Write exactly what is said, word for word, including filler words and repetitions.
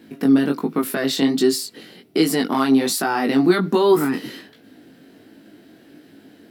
the medical profession just isn't on your side. And we're both... Right.